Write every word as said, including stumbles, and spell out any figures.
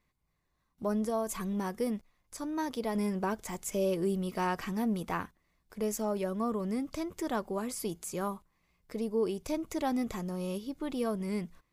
먼저 장막은 천막이라는 막 자체의 의미가 강합니다. 그래서 영어로는 텐트라고 할 수 있지요. 그리고 이 텐트라는 단어의 히브리어는